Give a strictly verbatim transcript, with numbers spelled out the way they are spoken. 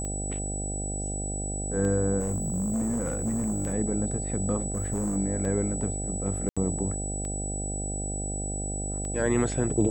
آه، مين مين اللعيبة اللي انت بتحبها في برشلونة، مين اللعيبة اللي انت بتحبها في ليفربول؟ يعني مثلا